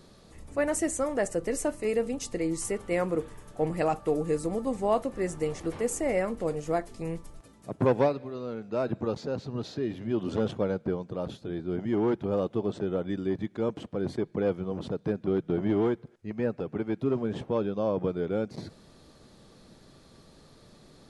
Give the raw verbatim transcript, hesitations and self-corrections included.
Foi na sessão desta terça-feira, vinte e três de setembro, como relatou o resumo do voto o presidente do T C E, Antônio Joaquim. Aprovado por unanimidade, processo número seis mil duzentos e quarenta e um traço três de dois mil e oito, relator conselheiro Arilio Leite de Campos, parecer prévio número setenta e oito de dois mil e oito, ementa Prefeitura Municipal de Nova Bandeirantes,